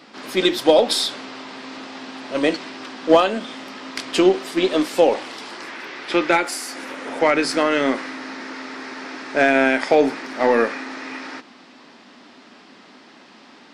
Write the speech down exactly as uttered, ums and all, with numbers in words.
Phillips bolts. I mean, one, two, three, and four. So that's what is gonna uh, hold our